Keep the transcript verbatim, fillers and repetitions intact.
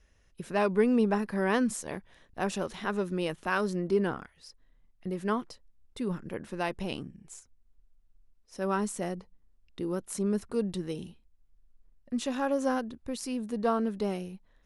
If thou bring me back her answer, thou shalt have of me a thousand dinars, and if not, two hundred for thy pains. So I said, Do what seemeth good to thee. And Shahrazad perceived the dawn of day,